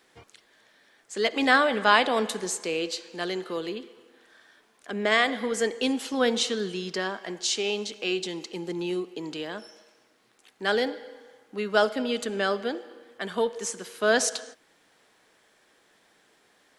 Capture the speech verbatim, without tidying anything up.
So let me now invite onto the stage Nalin Kohli, a man who is an influential leader and change agent in the new India. Nalin, we welcome you to Melbourne and hope this is the first